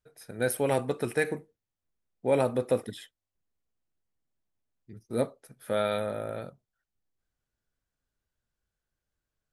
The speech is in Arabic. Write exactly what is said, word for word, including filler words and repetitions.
الناس ولا هتبطل تاكل ولا هتبطل تشرب. بالظبط. ف